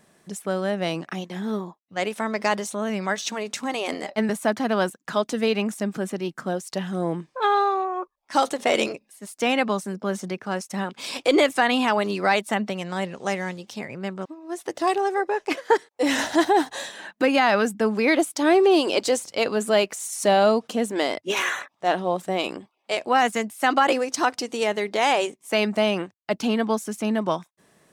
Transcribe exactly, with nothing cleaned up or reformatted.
to slow living. I know. Lady Farmer Guide to Slow Living, March twenty twenty. And the, and the subtitle is Cultivating Simplicity Close to Home. Oh, cultivating sustainable simplicity close to home. Isn't it funny how when you write something and later, later on you can't remember, what was the title of her book? But yeah, it was the weirdest timing. It just, it was like so kismet. Yeah. That whole thing. It was. And somebody we talked to the other day. Same thing. Attainable, sustainable.